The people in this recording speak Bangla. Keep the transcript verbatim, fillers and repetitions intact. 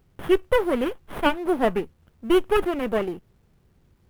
ক্ষিপ্ত হলে সাঙ্গ হবে, বিজ্ঞজনে বলে।